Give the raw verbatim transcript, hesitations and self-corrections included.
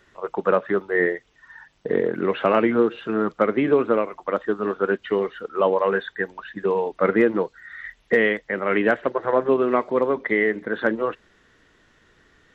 recuperación de eh, los salarios eh, perdidos, de la recuperación de los derechos laborales que hemos ido perdiendo. Eh, en realidad estamos hablando de un acuerdo que en tres años